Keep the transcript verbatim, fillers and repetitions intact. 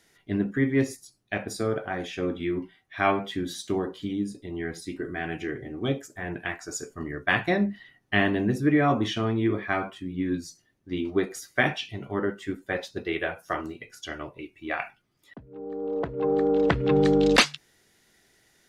In the previous episode, I showed you how to store keys in your secret manager in Wix and access it from your backend. And in this video, I'll be showing you how to use the Wix fetch in order to fetch the data from the external A P I.